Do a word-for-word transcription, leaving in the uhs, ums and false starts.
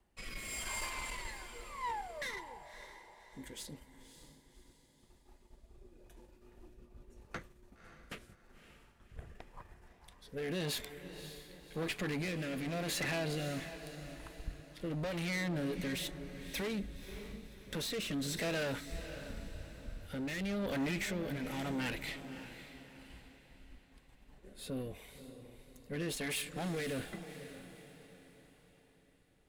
Interesting. So there it is. It works pretty good. Now, if you notice, it has a little button here, and there's three positions. It's got a a manual, a neutral, and an automatic. So there it is. There's one way to